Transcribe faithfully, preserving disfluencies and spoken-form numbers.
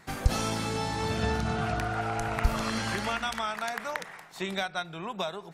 Di mana-mana itu singkatan dulu baru